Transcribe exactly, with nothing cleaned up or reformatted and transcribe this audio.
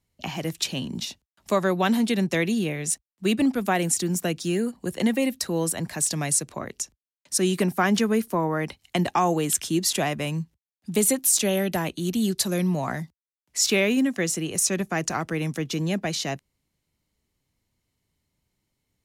ahead of change. For over one hundred thirty years, we've been providing students like you with innovative tools and customized support, so you can find your way forward and always keep striving. Visit strayer dot e d u to learn more. Strayer University is certified to operate in Virginia by Chev.